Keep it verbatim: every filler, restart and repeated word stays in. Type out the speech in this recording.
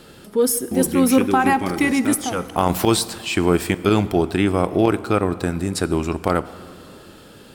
Fost despre uzurparea de puterii de stat. Am fost și voi fi împotriva oricăror tendințe de uzurpare